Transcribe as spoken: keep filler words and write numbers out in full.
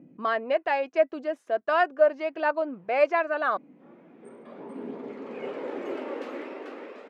मान्यतायेचे तुजे सतत गरजेक लागून बेजार जालां हांव.